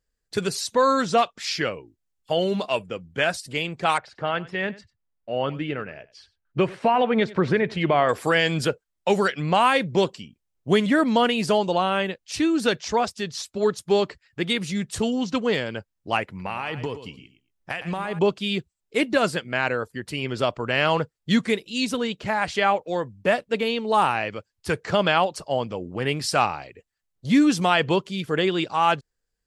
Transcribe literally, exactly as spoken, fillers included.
to the Spurs Up Show, home of the best Gamecocks content on the internet. The following is presented to you by our friends over at MyBookie. When your money's on the line, choose a trusted sports book that gives you tools to win, like MyBookie. At MyBookie, it doesn't matter if your team is up or down. You can easily cash out or bet the game live to come out on the winning side. Use MyBookie for daily odds